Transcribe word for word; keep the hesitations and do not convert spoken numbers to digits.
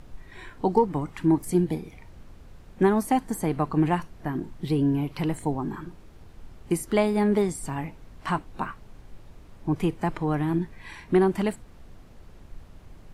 och går bort mot sin bil. När hon sätter sig bakom ratten ringer telefonen. Displayen visar pappa. Hon tittar på den medan telefonen